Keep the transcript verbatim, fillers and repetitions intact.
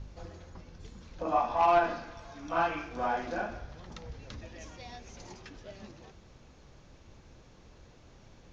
For the highest money raiser,